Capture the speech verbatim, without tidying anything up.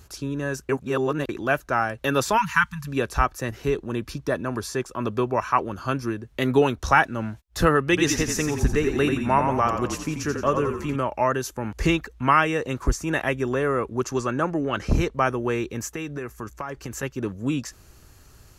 Martinez, eliminate Left Eye, and the song happened to be a top ten hit when it peaked at number six on the Billboard Hot one hundred and going platinum. To her biggest, biggest hit single to date, Lady Marmalade, which featured other female artists from Pink, Maya, and Christina Aguilera, which was a number one hit, by the way, and stayed there for five consecutive weeks.